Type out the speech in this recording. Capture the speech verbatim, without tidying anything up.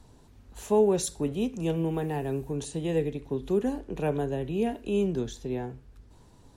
Fou escollit i el nomenaren conseller d'Agricultura, Ramaderia i Indústria.